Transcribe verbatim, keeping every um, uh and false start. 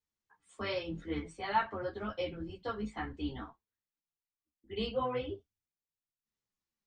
fue influenciada por otro erudito bizantino, Grigori